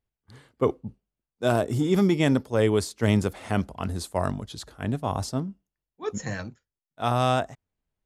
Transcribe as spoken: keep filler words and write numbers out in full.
But uh, he even began to play with strains of hemp on his farm, which is kind of awesome. What's hemp? Uh,